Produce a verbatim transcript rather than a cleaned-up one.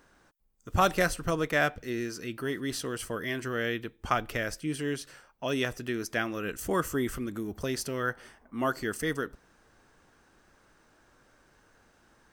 The Podcast Republic app is a great resource for Android podcast users. All you have to do is download it for free from the Google Play Store, mark your favorite